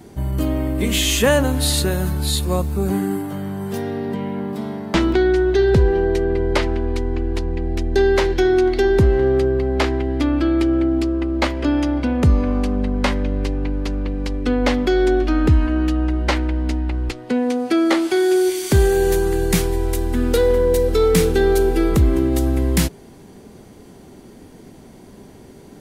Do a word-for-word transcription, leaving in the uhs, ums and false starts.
i känslosvapper.